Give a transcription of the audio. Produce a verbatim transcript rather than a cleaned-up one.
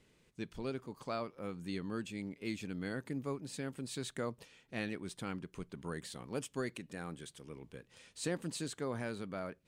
the political clout of the emerging Asian American vote in San Francisco, and it was time to put the brakes on. Let's break it down just a little bit. San Francisco has about